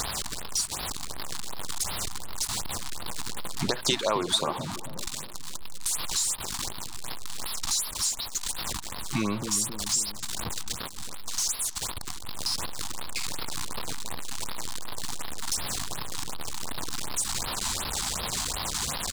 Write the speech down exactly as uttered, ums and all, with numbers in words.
ده كتير قوي بصراحة. مم.